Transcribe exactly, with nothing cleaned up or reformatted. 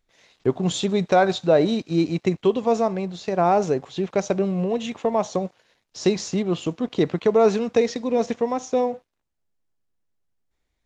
Eu consigo entrar nisso daí e, e tem todo o vazamento do Serasa. Eu consigo ficar sabendo um monte de informação sensível. Por quê? Porque o Brasil não tem segurança de informação.